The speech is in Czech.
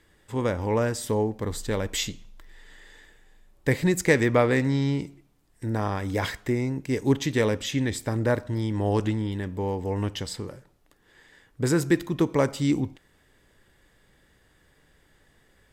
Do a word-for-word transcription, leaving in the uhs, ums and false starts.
Golfové hole jsou prostě lepší. Technické vybavení na jachting je určitě lepší než standardní, módní nebo volnočasové. Beze zbytku to platí u